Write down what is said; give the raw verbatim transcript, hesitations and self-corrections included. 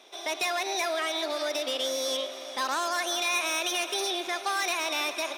فتولوا عنه مدبرين. فراغ إلى آلهتهم فقال ألا تأكلون